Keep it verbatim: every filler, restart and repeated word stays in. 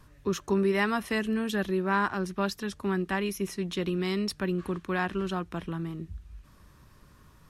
Us convidem a fer-nos arribar els vostres comentaris i suggeriments per incorporar-los al Parlament.